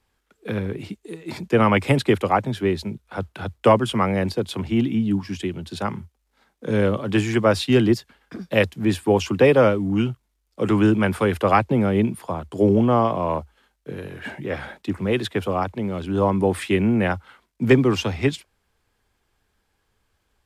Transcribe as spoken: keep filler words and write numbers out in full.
øh, den amerikanske efterretningsvæsen har, har dobbelt så mange ansatte som hele E U-systemet til sammen. Øh, og det synes jeg bare siger lidt, at hvis vores soldater er ude, og du ved, man får efterretninger ind fra droner og øh, ja, diplomatiske efterretninger osv., om hvor fjenden er, hvem vil du så helst